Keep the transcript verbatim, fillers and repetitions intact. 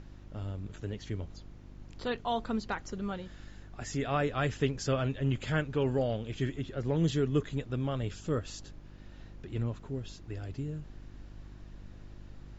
um, for the next few months. So it all comes back to the money. I see. I, I think so, and, and you can't go wrong if you if, as long as you're looking at the money first. But you know, of course, the idea